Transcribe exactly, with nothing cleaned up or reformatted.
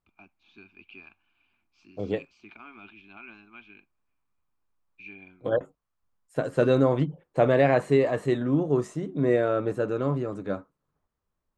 à tout ça. Fait que c'est okay. quand même original. Honnêtement, je. je... Ouais. Ça, ça donne envie. Ça m'a l'air assez, assez lourd aussi, mais, euh, mais ça donne envie en tout cas.